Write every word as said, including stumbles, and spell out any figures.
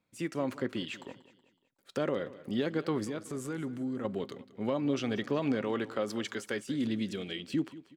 Летит вам в копеечку. Второе. Я готов взяться за любую работу. Вам нужен рекламный ролик, озвучка статьи или видео на YouTube.